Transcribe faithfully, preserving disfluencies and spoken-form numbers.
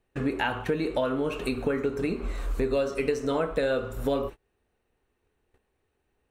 will be actually almost equal to three, because it is not uh,